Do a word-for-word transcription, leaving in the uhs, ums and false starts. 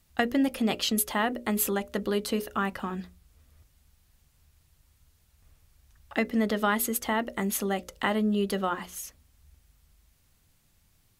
Open the Connections tab and select the Bluetooth icon. Open the Devices tab and select Add a new device.